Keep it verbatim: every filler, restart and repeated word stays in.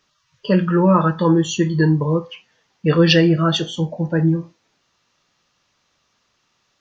Quelle gloire attend Monsieur Lidenbrock et rejaillira sur son compagnon !